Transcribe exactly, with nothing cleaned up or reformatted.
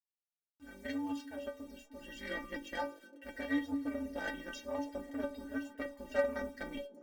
També l'escassa predisposició a viatjar requereix el calendari de sols temperatures per posar-ne en camí.